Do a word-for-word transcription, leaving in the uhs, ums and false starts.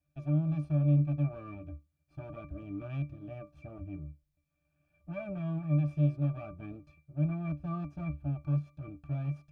His only Son into the world, so that we might live through him. We are now in the season of Advent, when our thoughts are focused on Christ